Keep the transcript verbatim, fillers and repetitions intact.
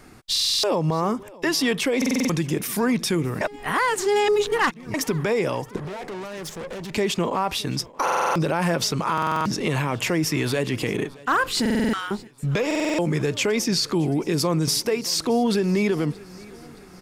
Well, Ma, this year Tracy want to get free tutoring. Next to Bail, the Black Alliance for Educational Options, that I have some options in how Tracy is educated. Options? Bail told me that Tracy's school is on the state Schools in Need of Improvement